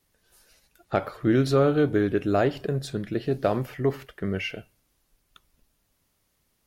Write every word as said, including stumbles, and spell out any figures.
Acrylsäure bildet leicht entzündliche Dampf-Luft-Gemische.